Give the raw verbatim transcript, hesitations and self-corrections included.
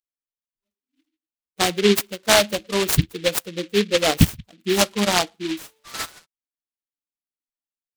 Подружка Катя просит тебя, чтобы ты была неаккуратной.